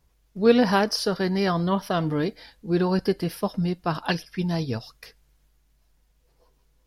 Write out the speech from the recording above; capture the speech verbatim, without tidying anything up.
Willehad serait né en Northumbrie où il aurait été formé par Alcuin à York.